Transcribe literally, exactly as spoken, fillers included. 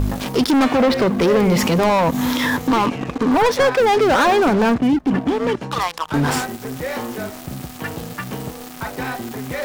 行きまくる人っているんですけど、まあ申し訳ないけど、ああいうのはなんか言っても全然来ないと思います。